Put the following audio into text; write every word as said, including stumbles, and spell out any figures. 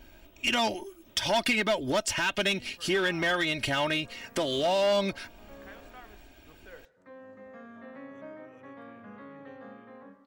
you know, talking about what's happening here in Marion County, the long...